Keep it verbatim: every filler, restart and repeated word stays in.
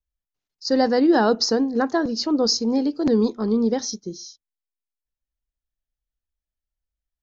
Cela valut à Hobson l'interdiction d'enseigner l'économie en université.